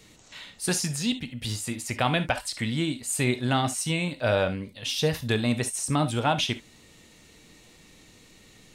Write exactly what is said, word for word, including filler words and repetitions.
Ceci dit, puis, puis c'est, c'est quand même particulier, c'est l'ancien euh, chef de l'investissement durable chez